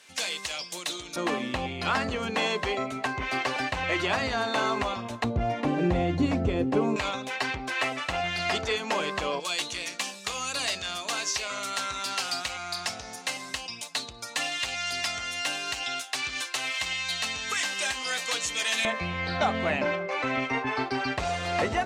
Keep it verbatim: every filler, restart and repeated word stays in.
Anyu nebe ejaya lama nejike tunga ite moeto waike kora ina washa Big Time Records merene takwen